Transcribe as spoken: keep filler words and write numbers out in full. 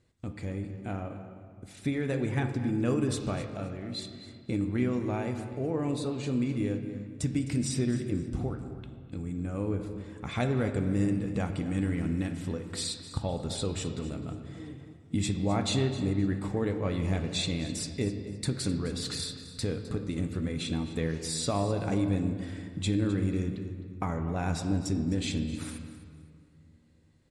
Okay, uh, fear that we have to be noticed by others in real life or on social media to be considered important. And we know if I highly recommend a documentary on Netflix called The Social Dilemma. You should watch it, maybe record it while you have a chance. It took some risks to put the information out there. It's solid. I even generated our last Lenten mission